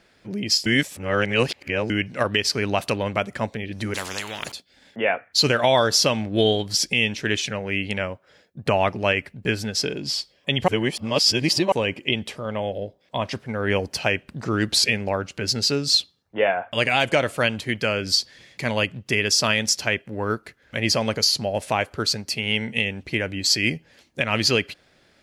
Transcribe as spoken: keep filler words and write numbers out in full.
least Booth or Emil who are basically left alone by the company to do whatever they want. Yeah. So there are some wolves in traditionally, you know, dog-like businesses. And you probably must at least see like internal entrepreneurial type groups in large businesses. Yeah. Like I've got a friend who does kind of like data science type work, and he's on like a small five person team in P W C. And obviously like